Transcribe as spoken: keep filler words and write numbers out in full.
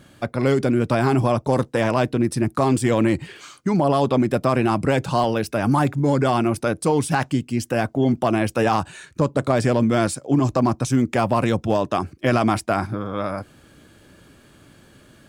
vaikka löytänyt jotain N H L-kortteja ja laittoi niitä sinne kansioon, niin jumalauta mitä tarinaa Brett Hallista ja Mike Modanosta ja Joe Sakicista ja kumppaneista ja totta kai siellä on myös unohtamatta synkkää varjopuolta elämästä.